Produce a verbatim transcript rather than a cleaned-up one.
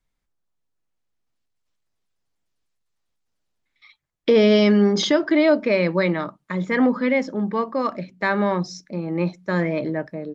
Em, yo creo que, bueno, al ser mujeres un poco estamos en esto de lo que